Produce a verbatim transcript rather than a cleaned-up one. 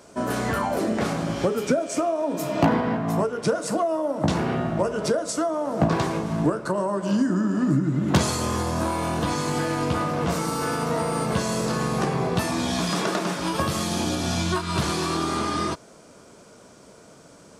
When the jet's on, when the jet's on, when the jet's on, we're calling you.